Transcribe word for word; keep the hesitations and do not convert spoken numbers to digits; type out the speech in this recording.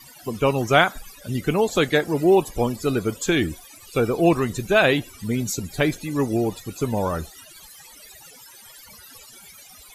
McDonald's app, and you can also get rewards points delivered too, so that ordering today means some tasty rewards for tomorrow.